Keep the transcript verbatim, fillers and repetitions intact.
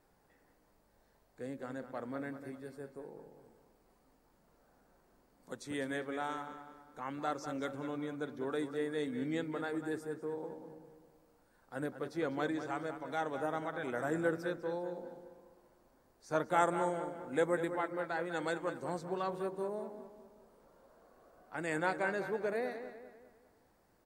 કંઈક આને પરમાનન્ટ થઈ જશે તો પછી એને પેલા કામદાર સંગઠનોની અંદર જોડાઈ જઈને યુનિયન બનાવી દેશે તો, અને પછી અમારી સામે પગાર વધારા માટે લડાઈ લડશે તો, સરકારનો લેબર ડિપાર્ટમેન્ટ આવીને અમારી પર ધોંસ બોલાવશે તો, અને એના કારણે શું કરે,